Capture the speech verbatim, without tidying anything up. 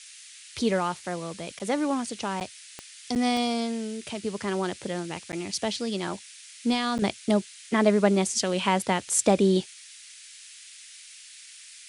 peter off for a little bit because everyone wants to try it. And then kind of people kind of want to put it on the back burner, especially, you know, now that no, not everybody necessarily has that steady